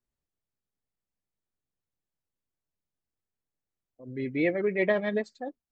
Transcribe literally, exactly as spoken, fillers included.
और बीबीए में भी डेटा एनालिस्ट है।